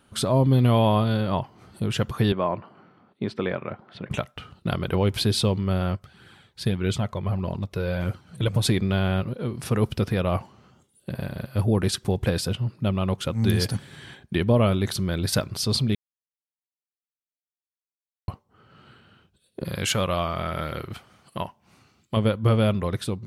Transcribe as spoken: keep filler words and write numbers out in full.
Så, ja, men jag, ja, jag köper skivan, installerar det, så det är klart. Nej, men det var ju precis som eh, Severus snackade om häromdagen, att, eh, eller på sin, eh, för att uppdatera eh, hårddisk på PlayStation, nämner han också att mm, det, det. det är bara liksom en licens som ligger eh, köra, eh, ja, man behöver ändå liksom